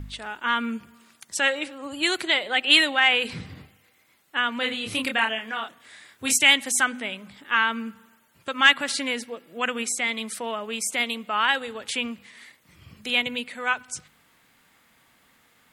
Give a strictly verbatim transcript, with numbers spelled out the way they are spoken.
Sure. Um, so if you look at it, like either way, um, whether you think about it or not, we stand for something. Um, but my question is, what, what are we standing for? Are we standing by? Are we watching the enemy corrupt